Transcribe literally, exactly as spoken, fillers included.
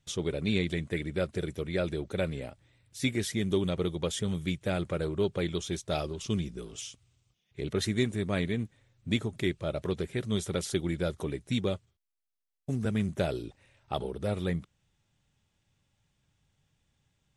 La soberanía y la integridad territorial de Ucrania sigue siendo una preocupación vital para Europa y los Estados Unidos. El presidente Biden dijo que para proteger nuestra seguridad colectiva, es fundamental abordar la